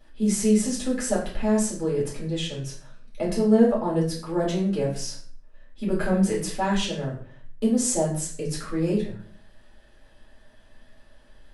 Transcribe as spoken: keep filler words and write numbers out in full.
He ceases to accept passively its conditions and to live on its grudging gifts. He becomes its fashioner, in a sense, its creator.